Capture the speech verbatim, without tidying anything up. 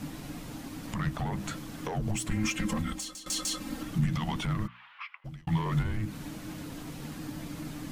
Preklad Augustín Štefanec. Vydavateľ Štúdio Nádej.